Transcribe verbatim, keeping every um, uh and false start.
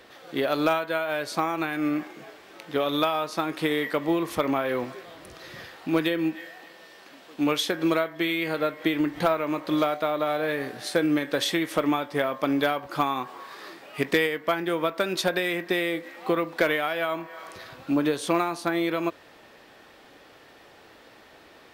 ये अल्लाह जा एहसान आहिनि जो अल्लाह असांखे क़बूल फरमायो। मुझे मुर्शिद मुरब्बी हज़रत पीर मिठा रहमतुल्लाह ताला अलैह सिंध में तशरीफ़ फरमा थिया पंजाब खां हिते पंहिंजो वतन छॾे हिते कुर्ब करे आया। मुझे सुहिणा साईं रहमत